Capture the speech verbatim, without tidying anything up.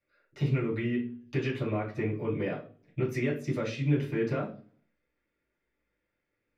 Technologie, Digital Marketing und mehr. Nutze jetzt die verschiedenen Filter